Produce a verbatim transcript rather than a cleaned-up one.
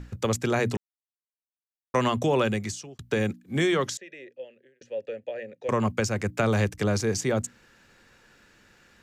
Tämästi lähitulevaisuudessa koronaan kuolleidenkin suhteen. New York City on Yhdysvaltojen pahin koronapesäke tällä hetkellä ja se sijaitsee